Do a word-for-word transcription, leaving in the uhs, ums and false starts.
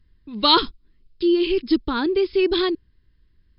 ਵਾਹ! ਕੀ ਇਹ ਜਾਪਾਨ ਦੇ ਸੇਬ ਹਨ?